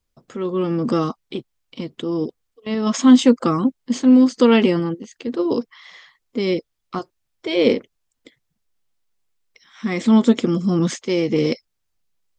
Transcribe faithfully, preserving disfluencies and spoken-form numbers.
プログラムが、え、えっと、これはさんしゅうかん、それもオーストラリアなんですけど、で、あって、はい、その時もホームステイで、